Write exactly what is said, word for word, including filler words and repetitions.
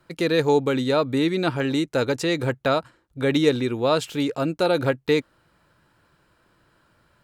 ಚಳ್ಳಕೆರೆ ಹೋಬಳಿಯ ಬೇವಿನಹಳ್ಳಿ-ತಗಚೇಘಟ್ಟ ಗಡಿಯಲ್ಲಿರುವ ಶ್ರೀ ಅಂತರಘಟ್ಟೆ